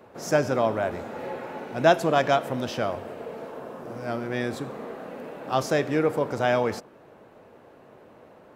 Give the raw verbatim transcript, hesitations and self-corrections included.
says it already. And that's what I got from the show. I mean, it's, I'll say beautiful because I always